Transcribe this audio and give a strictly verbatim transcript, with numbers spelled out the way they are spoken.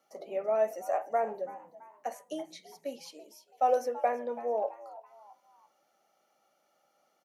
Diversity arises at random, as each species follows a random walk.